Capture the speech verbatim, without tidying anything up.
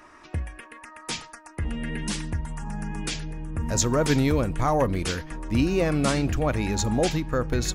As a revenue and power meter, the E M nine twenty is a multi-purpose